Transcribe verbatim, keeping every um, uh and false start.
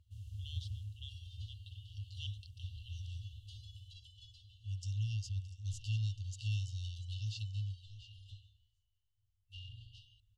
מזכיר לי, אתה מזכיר לי איזה אמירה של נימי.